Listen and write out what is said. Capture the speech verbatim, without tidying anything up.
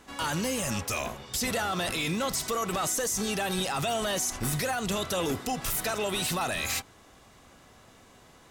A nejen to, přidáme i noc pro dva se snídaní a wellness v Grand Hotelu Pup v Karlových Varech.